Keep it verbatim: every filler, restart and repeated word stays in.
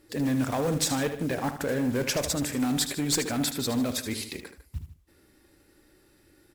in den rauen Zeiten der aktuellen Wirtschafts- und Finanzkrise ganz besonders wichtig.